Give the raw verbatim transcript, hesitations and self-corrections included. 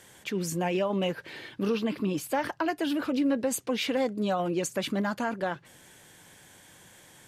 u znajomych w różnych miejscach, ale też wychodzimy bezpośrednio, jesteśmy na targach.